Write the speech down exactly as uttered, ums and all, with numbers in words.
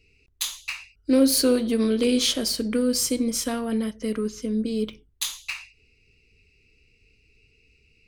Nusu jumlisha sudusi ni sawa na theluthi mbili.